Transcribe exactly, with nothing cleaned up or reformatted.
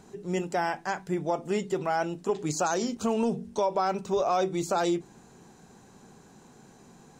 មានការអភិវឌ្ឍរីកចម្រើនគ្រប់វិស័យក្នុងនោះក៏បានធ្វើឲ្យវិស័យ